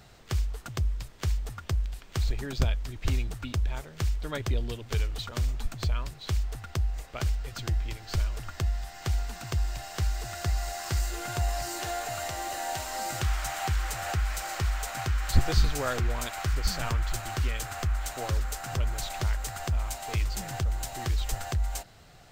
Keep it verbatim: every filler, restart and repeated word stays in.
So here's that repeating beat pattern. There might be a little bit of strummed sounds, but it's a repeating sound. So this is where I want the sound to begin for when this track uh, fades in from the previous track.